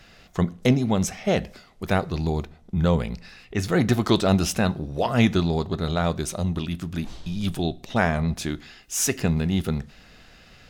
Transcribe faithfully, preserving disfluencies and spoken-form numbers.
from anyone's head without the Lord knowing. It's very difficult to understand why the Lord would allow this unbelievably evil plan to sicken and even